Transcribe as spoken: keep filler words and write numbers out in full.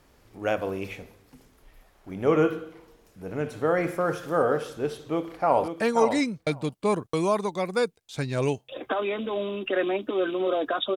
Revelation. We noted that in its very first verse, this book tells. En Holguín, el doctor Eduardo Cardet señaló. Está habiendo un incremento del número de casos